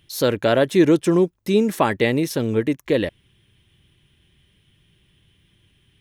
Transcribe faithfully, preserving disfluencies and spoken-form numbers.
सरकाराची रचणूक तीन फांट्यांनी संघटीत केल्या.